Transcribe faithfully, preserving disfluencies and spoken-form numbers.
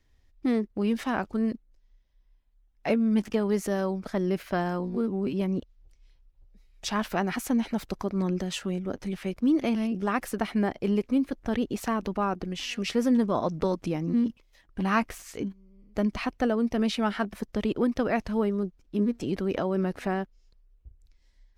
مم. وينفع اكون متجوزة ومخلفة ويعني مش عارفة، انا حاسة ان احنا افتقدنا لده شوية الوقت اللي فات. مين قال؟ بالعكس، ده احنا الاتنين في الطريق يساعدوا بعض، مش مش لازم نبقى قضاد يعني. مم. بالعكس، ده انت حتى لو انت ماشي مع حد في الطريق وانت وقعت هو يمد يمد ايده ويقومك. ف